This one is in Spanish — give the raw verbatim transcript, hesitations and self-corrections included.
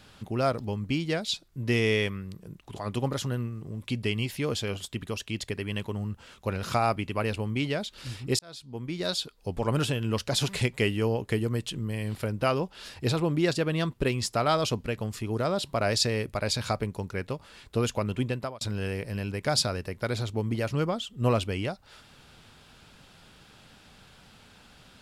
vincular bombillas de cuando tú compras un, un kit de inicio, esos típicos kits que te viene con un con el hub y varias bombillas, uh-huh. esas bombillas, o por lo menos en los casos que, que yo que yo me, me he enfrentado, esas bombillas ya venían preinstaladas o preconfiguradas para ese para ese hub en concreto. Entonces, cuando tú intentabas en el, en el de casa detectar esas bombillas nuevas, no las veía.